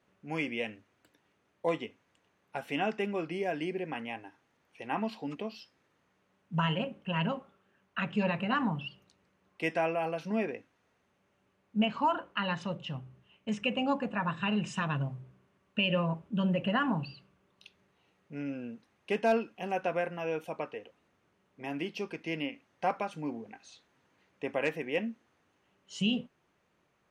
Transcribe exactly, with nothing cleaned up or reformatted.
Muy bien. Oye, al final tengo el día libre mañana. ¿Cenamos juntos? Vale, claro. ¿A qué hora quedamos? ¿Qué tal a las nueve? Mejor a las ocho. Es que tengo que trabajar el sábado. Pero, ¿dónde quedamos? Mm, ¿qué tal en la taberna del zapatero? Me han dicho que tiene tapas muy buenas. ¿Te parece bien? Sí.